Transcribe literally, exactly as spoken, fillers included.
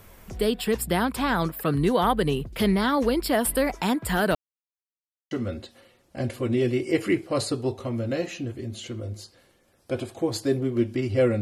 Day trips downtown from New Albany, Canal, Winchester, and Tuttle. Instrument, and for nearly every possible combination of instruments. But of course, then we would be here in